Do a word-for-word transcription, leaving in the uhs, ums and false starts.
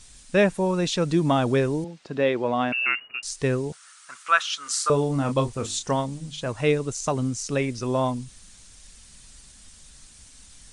Therefore they shall do my will, today while I am still, and flesh and soul, now both are strong, shall hail the sullen slaves along.